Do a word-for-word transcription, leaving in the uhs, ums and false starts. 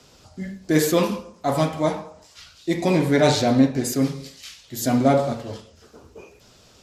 eu personne avant toi et qu'on ne verra jamais personne de semblable à toi.